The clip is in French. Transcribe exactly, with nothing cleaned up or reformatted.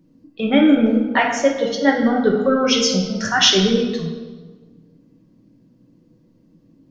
Et Nannini accepte finalement de prolonger son contrat chez Benetton.